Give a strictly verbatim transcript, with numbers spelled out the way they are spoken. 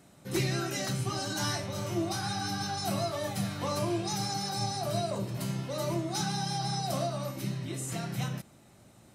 Beautiful life. Whoa, whoa, whoa, whoa, whoa. Yes, I can.